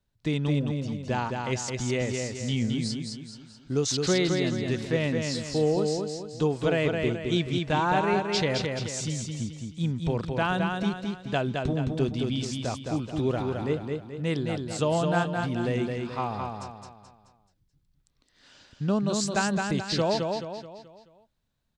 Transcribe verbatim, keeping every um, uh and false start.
Tenuti da S B S News, l'Australian Defence Force dovrebbe evitare certi siti importanti dal punto di vista culturale nella zona di Lake Hart. Nonostante ciò,